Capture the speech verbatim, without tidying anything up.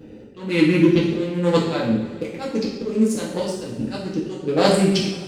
To mi je vi budete nowotami. E kako će to insan ostaviti, kako će to prelaziti,